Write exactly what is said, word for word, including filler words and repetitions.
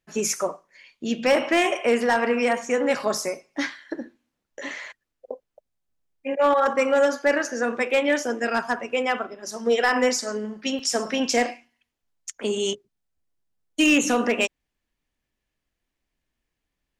Francisco. Y Pepe es la abreviación de José. Tengo, tengo dos perros que son pequeños, son de raza pequeña porque no son muy grandes, son, pinch, son pincher y sí, son pequeños.